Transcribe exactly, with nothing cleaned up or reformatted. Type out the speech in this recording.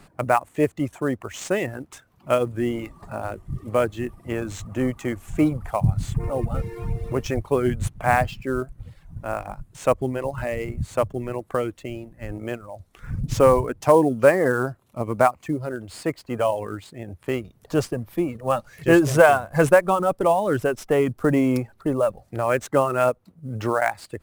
About fifty-three percent of the uh, budget is due to feed costs, oh, wow. which includes pasture, uh, supplemental hay, supplemental protein, and mineral. So a total there of about two hundred sixty dollars in feed. Just in feed, wow. Is, in uh, feed. Has that gone up at all, or has that stayed pretty, pretty level? No, it's gone up drastically.